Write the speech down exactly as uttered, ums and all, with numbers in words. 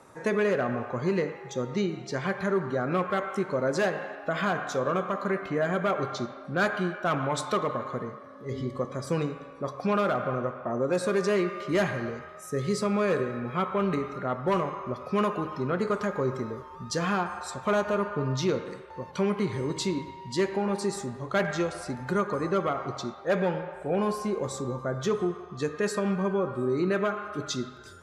ସେତେବେଳେ ରାମ କହିଲେ, ଯଦି ଯାହାଠାରୁ ଜ୍ଞାନ ପ୍ରାପ୍ତି କରାଯାଏ ତାହା ଚରଣ ପାଖରେ ଠିଆ ହେବା ଉଚିତ, ନା କି ତା ମସ୍ତକ ପାଖରେ। ଏହି କଥା ଶୁଣି ଲକ୍ଷ୍ମଣ ରାବଣର ପାଦଦେଶରେ ଯାଇ ଠିଆ ହେଲେ। ସେହି ସମୟରେ ମହାପଣ୍ଡିତ ରାବଣ ଲକ୍ଷ୍ମଣକୁ ତିନୋଟି କଥା କହିଥିଲେ, ଯାହା ସଫଳତାର ପୁଞ୍ଜି ଅଟେ। ପ୍ରଥମଟି ହେଉଛି ଯେ କୌଣସି ଶୁଭ କାର୍ଯ୍ୟ ଶୀଘ୍ର କରିଦେବା ଉଚିତ ଏବଂ କୌଣସି ଅଶୁଭ କାର୍ଯ୍ୟକୁ ଯେତେ ସମ୍ଭବ ଦୂରେଇ ନେବା ଉଚିତ।